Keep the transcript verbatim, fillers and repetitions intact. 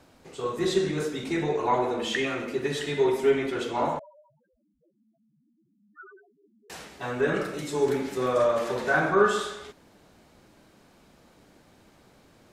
So this is the U S B cable along with the machine, and this cable is three meters long. And then it will be the, for dampers.